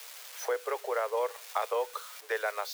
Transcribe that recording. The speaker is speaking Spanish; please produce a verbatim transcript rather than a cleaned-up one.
Fue procurador ad hoc de la Nación.